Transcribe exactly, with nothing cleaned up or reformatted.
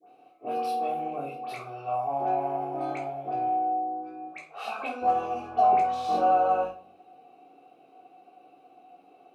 It's been way too long. I can lay on your side.